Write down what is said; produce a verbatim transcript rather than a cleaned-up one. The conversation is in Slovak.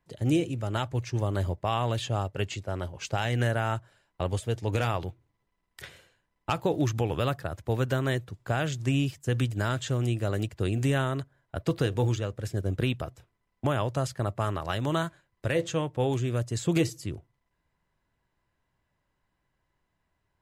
nie iba napočúvaného Páleša, prečítaného Steinera alebo Svetlo grálu. Ako už bolo veľakrát povedané, tu každý chce byť náčelník, ale nikto indián a toto je bohužiaľ presne ten prípad. Moja otázka na pána Lajmona, prečo používate sugestiu?